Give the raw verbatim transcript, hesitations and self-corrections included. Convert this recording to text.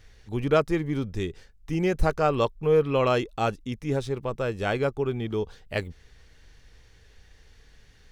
গুজরাতের বিরুদ্ধে তিনে থাকা লক্ষ্ণৌয়ের লড়াই আজ ইতিহাসের পাতায় জায়গা করে নিল এক